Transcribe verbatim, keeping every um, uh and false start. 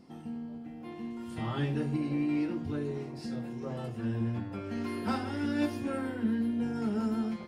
Find a hidden place of love and I've learned